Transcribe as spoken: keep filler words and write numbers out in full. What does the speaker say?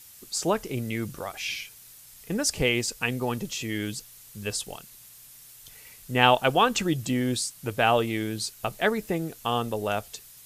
select a new brush. In this case, I'm going to choose this one. Now, I want to reduce the values of everything on the left